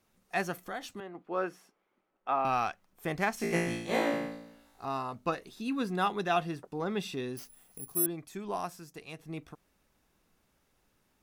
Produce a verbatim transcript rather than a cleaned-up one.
as a freshman was uh, fantastic at the end, uh, but he was not without his blemishes, including two losses to Anthony